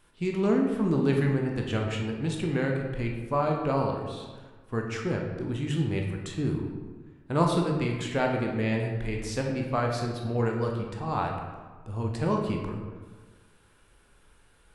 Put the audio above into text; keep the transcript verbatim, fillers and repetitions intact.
He had learned from the liveryman at the junction that Mister Merrick had paid five dollars for a trip that was usually made for two, and also that the extravagant man had paid seventy-five cents more to Lucky Todd, the hotel keeper.